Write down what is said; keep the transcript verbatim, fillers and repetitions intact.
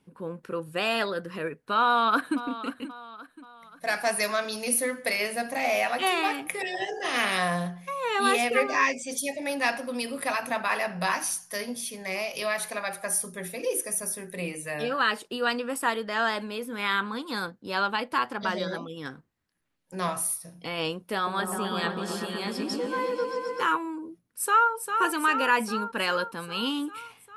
comprou vela do Harry Potter. Pra fazer uma mini surpresa pra ela, que É, bacana! é, eu E acho é que é um. verdade, você tinha comentado comigo que ela trabalha bastante, né? Eu acho que ela vai ficar super feliz com essa surpresa. Eu acho. E o aniversário dela é mesmo, é amanhã. E ela vai estar trabalhando Uhum. amanhã. Nossa. É, então, Então, assim, a bichinha, a gente vai dar um. Só fazer um agradinho pra ela também.